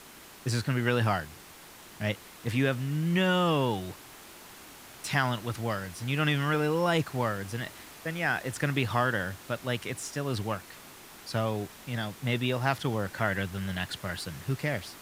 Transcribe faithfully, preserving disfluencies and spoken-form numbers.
This is going to be really hard, right? If you have no talent with words and you don't even really like words, and it, then yeah, it's going to be harder, but like it still is work. So, you know, maybe you'll have to work harder than the next person. Who cares?